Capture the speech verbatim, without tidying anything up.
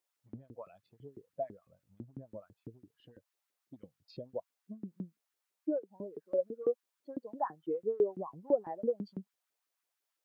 文面过来，其实也代表了文字面过来，其实也是一种牵挂。嗯嗯，就有朋友也说了，他说就是总感觉这个网络来的恋情